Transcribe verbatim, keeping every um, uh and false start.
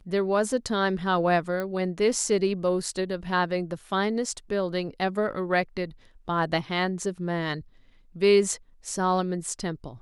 There was a time, however, when this city boasted of having the finest building ever erected by the hands of man, viz., Solomon's Temple.